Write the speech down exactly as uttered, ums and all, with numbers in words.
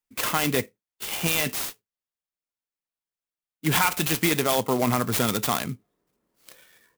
kind of can't, you have to just be a developer one hundred percent of the time.